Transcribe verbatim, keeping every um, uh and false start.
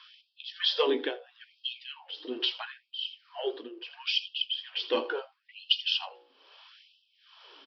és més delicada. Hi ha els transparents, molt translúcids, si ens toca, doncs de sol.